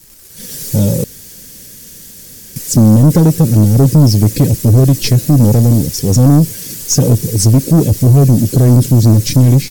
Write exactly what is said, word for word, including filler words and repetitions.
Mentalita a národní zvyky a pohledy Čechů, Moravanů a Slezanů se od zvyků a pohledů Ukrajinců značně liší.